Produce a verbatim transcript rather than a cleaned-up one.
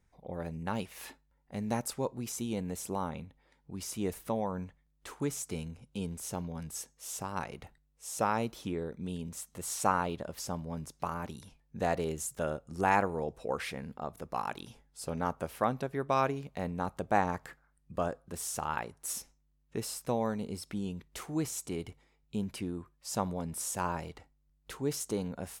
or a knife. And that's what we see in this line. We see a thorn twisting in someone's side. Side here means the side of someone's body. That is the lateral portion of the body. So not the front of your body and not the back, but the sides. This thorn is being twisted into someone's side. Twisting a